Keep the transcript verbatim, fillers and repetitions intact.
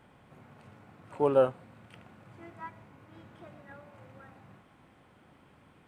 cooler. So that we can know what